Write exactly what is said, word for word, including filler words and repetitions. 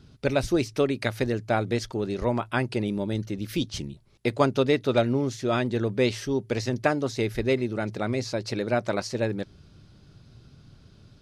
per la sua storica fedeltà al vescovo di Roma anche nei momenti difficili. È quanto detto dal nunzio Angelo Besciu presentandosi ai fedeli durante la messa celebrata la sera di mercoledì.